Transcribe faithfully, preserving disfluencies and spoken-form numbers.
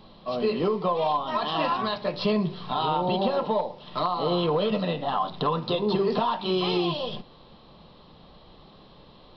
Oh, you go on. Watch ah. this, Master Chin. Uh, be careful. Uh, hey, wait a minute now. Don't get Ooh, too cocky. Hey.